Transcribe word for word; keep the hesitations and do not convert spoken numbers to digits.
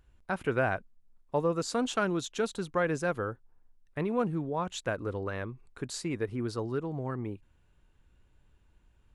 After that, although the sunshine was just as bright as ever, anyone who watched that little lamb could see that he was a little more meek.